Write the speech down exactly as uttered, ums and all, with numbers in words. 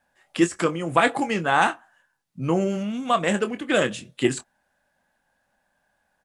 que esse caminho vai culminar numa merda muito grande. Que eles